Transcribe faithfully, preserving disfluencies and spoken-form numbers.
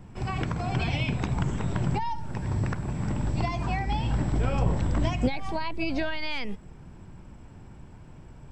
You guys join in. Go! You guys hear me? No. Next, Next lap you join in.